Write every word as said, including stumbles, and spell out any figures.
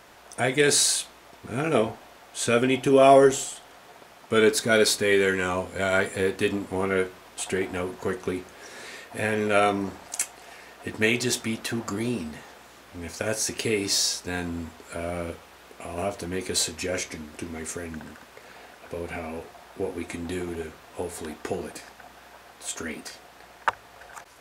I guess, I don't know, seventy-two hours, but it's got to stay there now. I, I didn't want to straighten out quickly, and um, it may just be too green. And if that's the case, then uh, I'll have to make a suggestion to my friend about how what we can do to hopefully pull it straight.